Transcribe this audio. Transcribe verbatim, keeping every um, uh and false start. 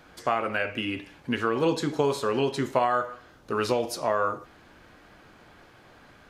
spot on that bead. And if you're a little too close or a little too far, the results are